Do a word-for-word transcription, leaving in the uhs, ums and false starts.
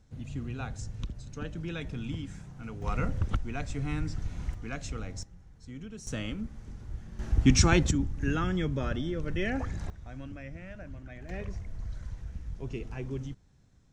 if you relax. So try to be like a leaf underwater. Relax your hands, relax your legs. So you do the same. You try to line your body over there. I'm on my hand, I'm on my legs. Okay, I go deep.